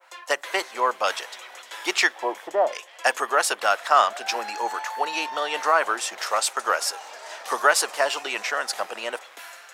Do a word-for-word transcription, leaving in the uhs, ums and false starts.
that fit your budget. Get your quote today at Progressive dot com to join the over twenty-eight million drivers who trust Progressive. Progressive Casualty Insurance Company and